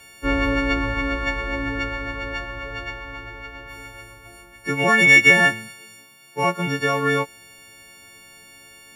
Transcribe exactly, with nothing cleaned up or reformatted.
Good morning again. Welcome to Del Rio.